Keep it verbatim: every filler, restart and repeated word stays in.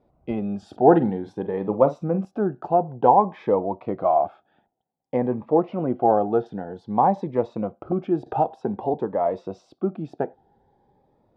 In sporting news today, the Westminster Club Dog Show will kick off. And unfortunately for our listeners, my suggestion of Pooches, Pups, and Poltergeist, a spooky spec...